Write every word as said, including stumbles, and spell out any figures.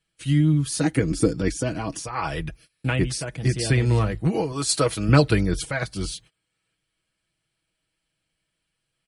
few seconds that they sat outside, ninety it's, seconds, it yeah, seemed maybe. like, whoa, this stuff's melting as fast as